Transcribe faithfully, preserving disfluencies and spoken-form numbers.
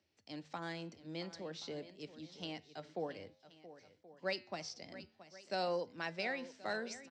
and find mentorship if you can't afford it? Great question. So my very first